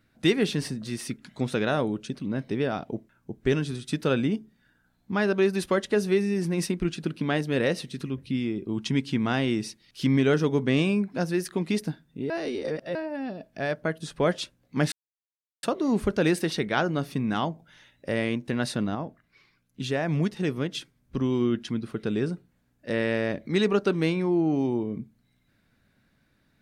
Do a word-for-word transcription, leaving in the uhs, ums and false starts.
teve a chance de se consagrar o título, né? Teve a, o, o pênalti do título ali, mas a beleza do esporte é que às vezes nem sempre o título que mais merece, o título que o time que mais, que melhor jogou bem, às vezes conquista. E é, é, é, é parte do esporte. Mas só do Fortaleza ter chegado na final é, internacional já é muito relevante pro time do Fortaleza. É, me lembrou também o...